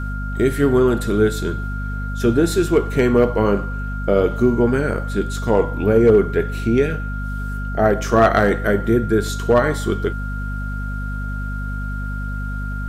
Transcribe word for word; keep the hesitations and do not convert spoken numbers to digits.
if you're willing to listen. So this is what came up on uh, Google Maps. It's called Laodicea. I try. I, I did this twice with the